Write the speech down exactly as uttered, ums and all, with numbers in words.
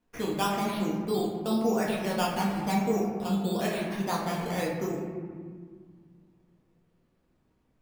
九到三十五度，东部二十六到三十三度，澎湖二十七到三十二度。